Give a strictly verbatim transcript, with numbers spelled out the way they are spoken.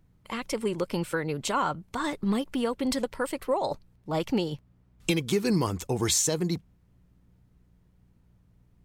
actively looking for a new job, but might be open to the perfect role, like me. In a given month, over seventy